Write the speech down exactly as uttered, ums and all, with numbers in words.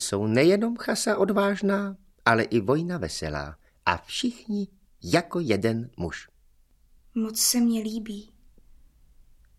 jsou nejenom chasa odvážná, ale i vojna veselá. A všichni jako jeden muž. Moc se mně líbí.